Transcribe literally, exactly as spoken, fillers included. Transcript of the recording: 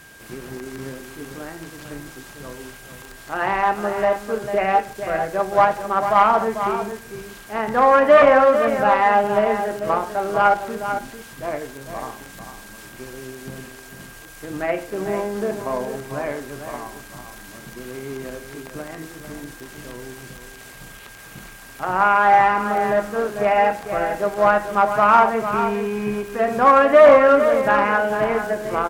I am a leprous cat, spread to watch my father's sheep, and o'er the hills and valleys the flock I love to see. There's a balm of Gilead to make the wounded whole. There's a balm of Gilead to cleanse the soul. I am a little shepherd to watch my father's sheep, and o'er the hills and valleys the flock